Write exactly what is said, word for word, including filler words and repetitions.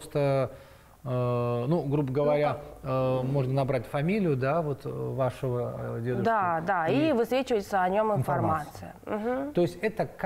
Просто, э, ну, грубо говоря, э, можно набрать фамилию, да, вот вашего дедушки. Да, да, и, и высвечивается о нем информация. информация. Угу. То есть это